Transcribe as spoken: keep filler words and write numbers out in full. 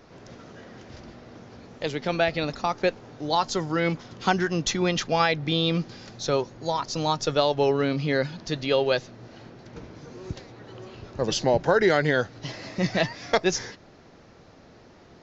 As we come back into the cockpit, lots of room, one hundred two inch wide beam, so lots and lots of elbow room here to deal with. Have a small party on here. This